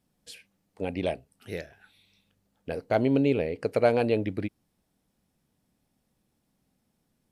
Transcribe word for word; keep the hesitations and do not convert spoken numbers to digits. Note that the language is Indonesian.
pengadilan. Ya. Nah, kami menilai keterangan yang diberi